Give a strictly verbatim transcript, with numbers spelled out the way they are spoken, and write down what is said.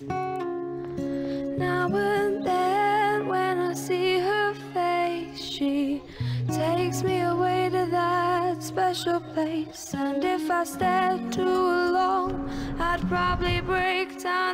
Now and then when I see her face, she takes me away to that special place. And if I stayed too long, I'd probably break down.